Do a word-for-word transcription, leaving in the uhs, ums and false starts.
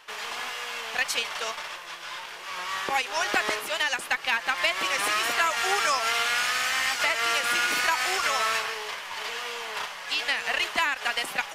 trecento. Poi molta attenzione alla staccata, pettine sinistra uno, pettine sinistra uno, in ritardo a destra